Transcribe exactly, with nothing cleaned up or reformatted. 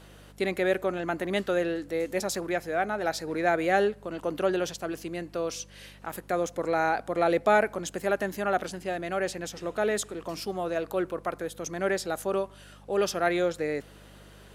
tienen que ver con el mantenimiento del, de, de esa seguridad ciudadana, de la seguridad vial, con el control de los establecimientos afectados por la, por la LEPAR, con especial atención a la presencia de menores en esos locales, con el consumo de alcohol por parte de estos menores, el aforo o los horarios de